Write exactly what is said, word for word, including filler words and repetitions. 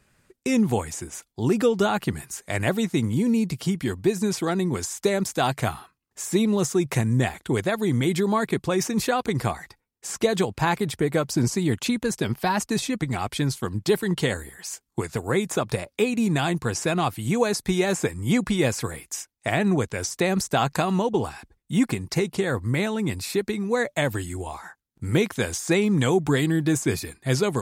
Invoices, legal documents, and everything you need to keep your business running with Stamps dot com. Seamlessly connect with every major marketplace and shopping cart. Schedule package pickups and see your cheapest and fastest shipping options from different carriers, with rates up to eighty-nine percent off U S P S and U P S rates. And with the Stamps dot com mobile app, you can take care of mailing and shipping wherever you are. Make the same no-brainer decision as over